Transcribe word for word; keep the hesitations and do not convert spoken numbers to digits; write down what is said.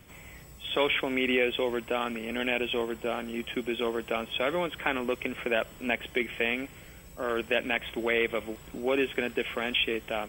social media is overdone, the internet is overdone, YouTube is overdone. So everyone's kind of looking for that next big thing or that next wave of what is going to differentiate them.